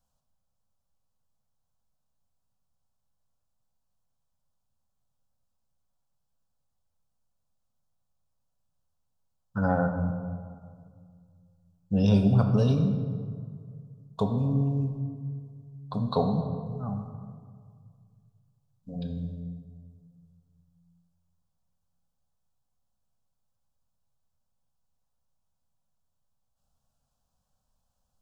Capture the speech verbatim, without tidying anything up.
À, vậy thì cũng hợp lý, cũng cũng cũng đúng không? Ừ.